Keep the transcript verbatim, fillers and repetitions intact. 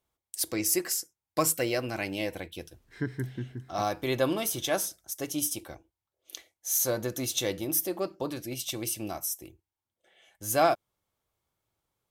SpaceX постоянно роняет ракеты. А передо мной сейчас статистика с две тысячи одиннадцатый год по две тысячи восемнадцатый. За